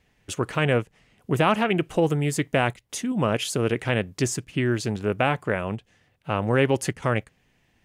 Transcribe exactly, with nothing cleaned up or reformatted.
We're kind of, without having to pull the music back too much so that it kind of disappears into the background, um, we're able to kind of